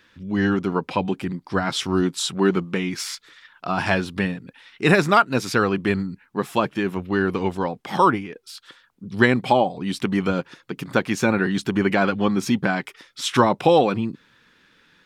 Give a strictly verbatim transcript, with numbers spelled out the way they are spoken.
where the Republican grassroots, where the base uh, has been. It has not necessarily been reflective of where the overall party is. Rand Paul used to be the, the Kentucky senator, used to be the guy that won the C PAC straw poll, and he